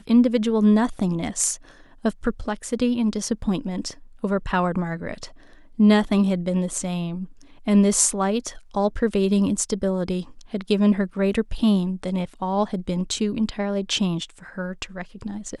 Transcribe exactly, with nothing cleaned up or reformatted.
individual nothingness of perplexity and disappointment overpowered Margaret. Nothing had been the same, and this slight, all-pervading instability had given her greater pain than if all had been too entirely changed for her to recognize it.